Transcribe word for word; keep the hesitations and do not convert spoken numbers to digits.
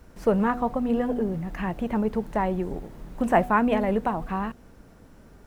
ส่วนมากเขาก็มีเรื่องอื่นนะคะที่ทำให้ทุกข์ใจอยู่คุณสายฟ้ามีอะไรหรือเปล่าคะ